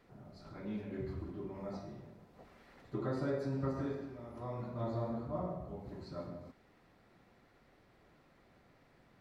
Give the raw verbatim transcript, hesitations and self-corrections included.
сохранения архитектурного наследия. Что касается непосредственно главных названных вам комплекса,